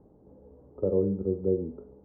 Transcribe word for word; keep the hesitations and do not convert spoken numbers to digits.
король дроздовик